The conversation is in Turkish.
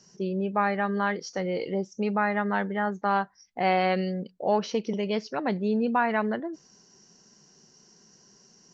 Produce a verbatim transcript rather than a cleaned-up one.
dini bayramlar, işte hani resmi bayramlar biraz daha em, o şekilde geçmiyor ama dini bayramların